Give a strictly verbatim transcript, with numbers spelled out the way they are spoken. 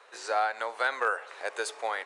It's uh, November at this point.